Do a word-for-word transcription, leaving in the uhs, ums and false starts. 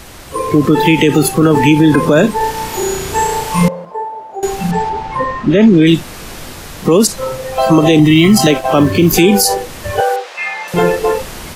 two to three tablespoons of ghee will require. Then we will roast some of the ingredients like pumpkin seeds,